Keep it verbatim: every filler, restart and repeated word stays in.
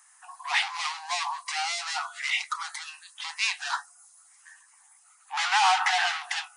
رحمه الله تعالى في حكمة جديدة منعك أن